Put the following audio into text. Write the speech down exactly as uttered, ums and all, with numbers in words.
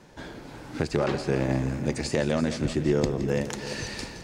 Festivales de, de Castilla y León es un sitio donde